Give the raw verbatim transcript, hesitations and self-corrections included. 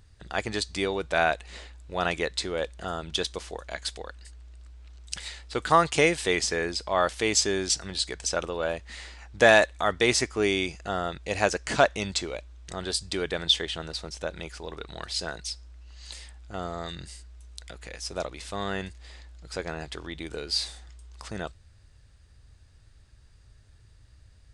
I can just deal with that when I get to it um, just before export. So concave faces are faces, let me just get this out of the way, that are basically, um, it has a cut into it. I'll just do a demonstration on this one so that makes a little bit more sense. Um, okay, so that'll be fine. Looks like I'm going to have to redo those, clean up